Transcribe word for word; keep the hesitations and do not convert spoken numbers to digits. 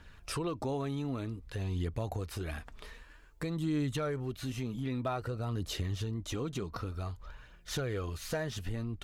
除了国文、英文等，也包括自然。根据教育部资讯一零八课纲的前身九九课纲，设有三十篇